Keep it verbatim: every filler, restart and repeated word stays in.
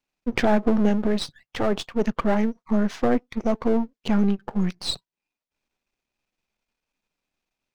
tribal members charged with a crime are referred to local county courts.